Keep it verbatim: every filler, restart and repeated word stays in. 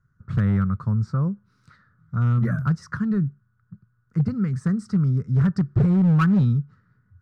play on a console. Um, yeah. I just kind of, it didn't make sense to me. You had to pay money